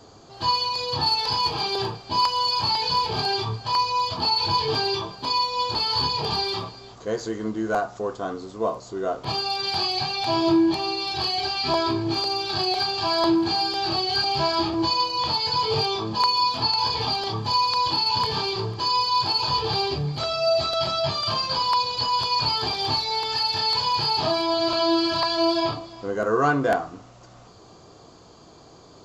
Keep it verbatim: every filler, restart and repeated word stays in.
Okay, so you're going to do that four times as well. So we got then we got a rundown.